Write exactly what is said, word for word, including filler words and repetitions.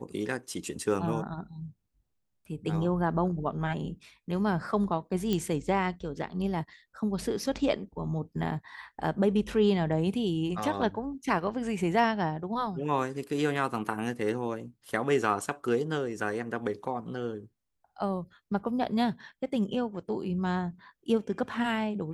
ý là chỉ chuyện trường Ờ, thôi. ờ, ờ. Thì tình Đó. yêu gà bông của bọn mày, nếu mà không có cái gì xảy ra kiểu dạng như là không có sự xuất hiện của một à, à, baby tree nào đấy thì chắc Ờ, là cũng chả có việc gì xảy ra cả đúng không? đúng rồi, thì cứ yêu nhau thẳng thắn như thế thôi, khéo bây giờ sắp cưới nơi, giờ em đang bế con nơi. Ờ, mà công nhận nha, cái tình yêu của tụi mà yêu từ cấp hai đổ